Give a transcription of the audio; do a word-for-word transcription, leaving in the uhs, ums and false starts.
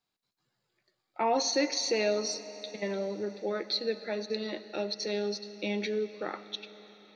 All six sales channel report to the President of Sales Andrew Crouch.